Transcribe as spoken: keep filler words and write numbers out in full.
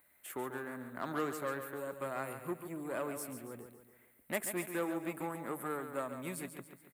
shorter, and I'm really sorry for that, but I hope you at least enjoyed it. Next week, though, we'll be going over the music